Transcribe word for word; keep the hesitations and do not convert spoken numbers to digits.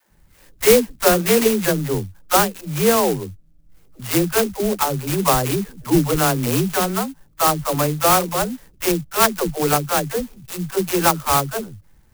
ते करने लेई जंदो तां इ'यै होग। जेकर तू अगली बारी डूबना नहीं चाहना तां समझदार बन ते घट कोला घट इक केला खा कर।